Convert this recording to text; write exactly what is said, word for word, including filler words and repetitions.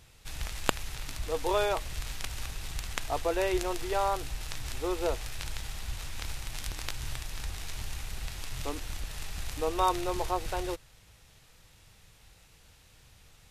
De breur. Appelé inondian Joseph. Mam mam nam